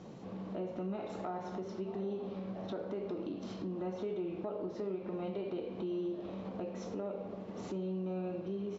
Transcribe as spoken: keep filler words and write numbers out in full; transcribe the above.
As the maps are specifically structured to each industry, the report also recommended that they explore synergies